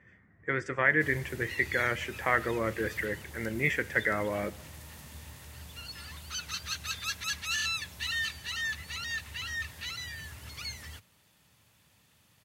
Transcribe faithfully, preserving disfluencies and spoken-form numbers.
It was divided into the Higashitagawa District and the Nishitagawa